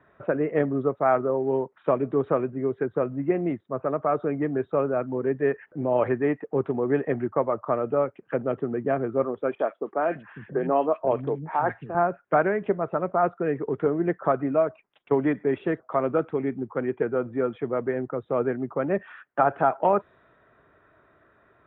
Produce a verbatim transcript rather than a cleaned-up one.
مسئله امروز و فردا و سال دو سال دیگه و سه سال دیگه نیست. مثلا فرض کنید یه مثال در مورد معاهده اتومبیل امریکا و کانادا خدمتتون بگم هزار و نهصد و شصت و پنج به نام آتو پکت هست. برای اینکه مثلا فرض کنید که اتومبیل کادیلاک تولید بشه، کانادا تولید میکنه تعداد زیادشه و به امریکا صادر میکنه، قطعات